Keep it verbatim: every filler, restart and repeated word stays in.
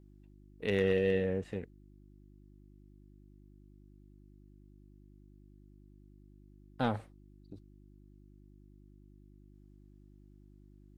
E sì. Ah.